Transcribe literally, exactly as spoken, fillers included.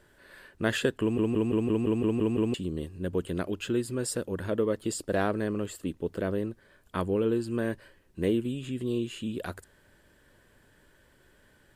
Naše tlumčími, neboť naučili jsme se odhadovati správné množství potravin a volili jsme nejvýživnější akce.